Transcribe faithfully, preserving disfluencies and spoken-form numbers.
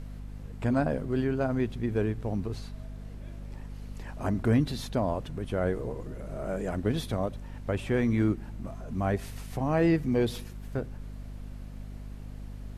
Can I, will you allow me to be very pompous? I'm going to start, which I, uh, I'm going to start by showing you my five most